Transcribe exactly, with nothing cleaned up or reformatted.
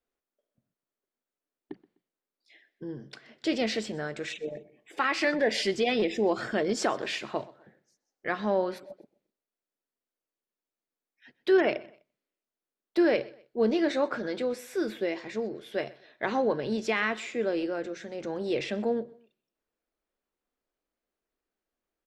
嗯，这件事情呢，就是发生的时间也是我很小的时候，然后对对，我那个时候可能就四岁还是五岁，然后我们一家去了一个就是那种野生公